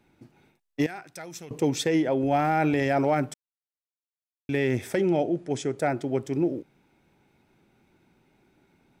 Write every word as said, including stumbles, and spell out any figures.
Ia tau so tau sei awa le alo atu le whaingo upo se o tātou watunu.